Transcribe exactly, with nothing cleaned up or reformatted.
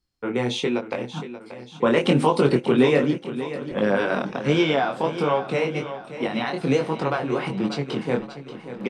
ليها الشله بتاعتها. ولكن فتره الكليه دي آه، هي فتره كانت، يعني عارف اللي هي فتره بقى الواحد بيتشكل فيها